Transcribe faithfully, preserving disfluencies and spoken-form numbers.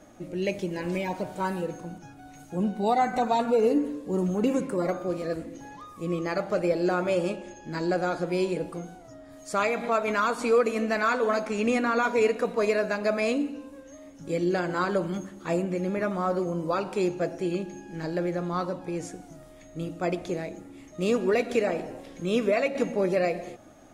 பிள்ளைக்கு நன்மையாகத்தான் இருக்கும். உன் போராட்ட வாழ்வு ஒரு முடிவுக்கு வரப்போகிறது. இனி நடப்பது எல்லாமே நல்லதாகவே இருக்கும். சாயப்பாவின் ஆசையோடு இந்த நாள் உனக்கு இனிய நாளாக இருக்க போகிறது தங்கமே. எல்லா நாளும் ஐந்து நிமிடமாவது உன் வாழ்க்கையை பற்றி நல்ல விதமாக பேசு. நீ படிக்கிறாய், நீ உழைக்கிறாய், நீ வேலைக்கு போகிறாய்,